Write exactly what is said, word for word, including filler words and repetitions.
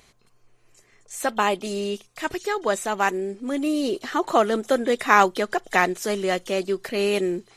สบายดีข้าพเจ้าบัวสวรรค์มื้อนี้เฮาขอเริ่มต้นด้วยข่าวเกี่ยวกับการช่วยเหลือแก่ยูเครน